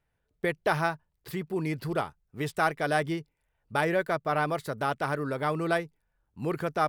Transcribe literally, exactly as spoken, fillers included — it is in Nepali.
पेट्टाह थ्रिपुनिथुरा विस्तारका लागि बाहिरका परामर्शदाताहरू लगाउनुलाई मूर्खता